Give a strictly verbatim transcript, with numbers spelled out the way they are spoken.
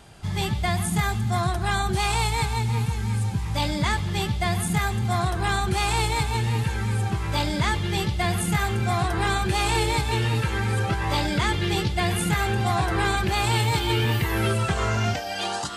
Picked us out for romance. That love picked us out for romance. That love picked us out for romance. That love picked us out for romance.